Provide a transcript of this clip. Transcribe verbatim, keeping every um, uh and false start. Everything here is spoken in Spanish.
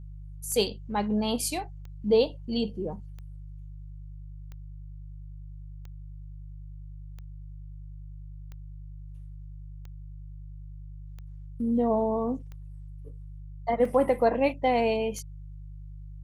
C, magnesio. D, litio. No, la respuesta correcta es